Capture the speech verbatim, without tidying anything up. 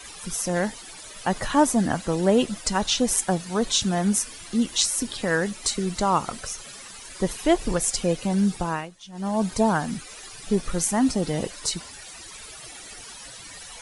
officer, a cousin of the late Duchess of Richmond's, each secured two dogs. The fifth was taken by General Dunn, who presented it to